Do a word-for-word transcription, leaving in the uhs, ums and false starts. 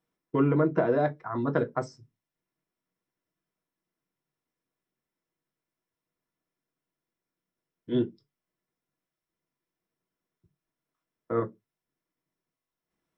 كل ما انت ادائك عامه اتحسن. امم. اه.